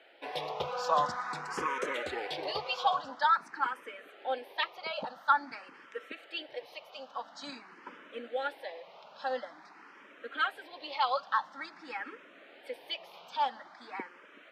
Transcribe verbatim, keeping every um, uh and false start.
We'll be holding dance classes on Saturday and Sunday, the fifteenth and sixteenth of June in Warsaw, Poland. The classes will be held at three p m to six ten p m